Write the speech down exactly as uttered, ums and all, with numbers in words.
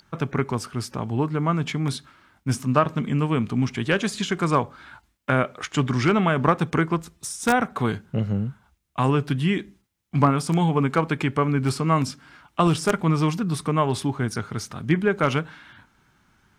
приклад з Христа було для мене чимось нестандартним і новим, тому що я частіше казав, що дружина має брати приклад з церкви, угу. але тоді в мене самого виникав такий певний дисонанс. Але ж церква не завжди досконало слухається Христа. Біблія каже,